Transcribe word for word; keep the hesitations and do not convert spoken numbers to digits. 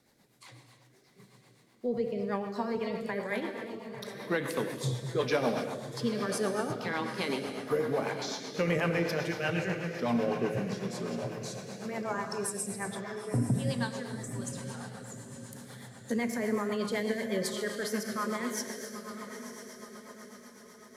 We'll begin roll call beginning by right. Greg Phillips. Bill Gentleman. Tina Marzillo. Carol Kenny. Greg Wax. Tony Hamday, Township Manager. John Walker from the Solicitor's Office. Amanda Lafty, Assistant Township Manager. Keely Melcher from the Solicitor's Office. The next item on the agenda is Chairperson's comments.